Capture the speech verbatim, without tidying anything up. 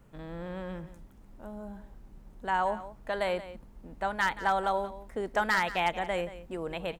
อืมเออแล้วก็เลยเจ้านายเราเราคือเจ้านายแกก็เลยอยู่ในเหตุ